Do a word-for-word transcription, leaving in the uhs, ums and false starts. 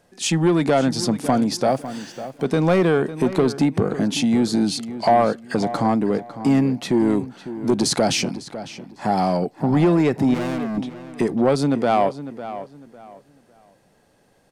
She really got into some funny stuff, but then later it goes deeper, and she uses art as a conduit into the discussion. How really at the end it wasn't about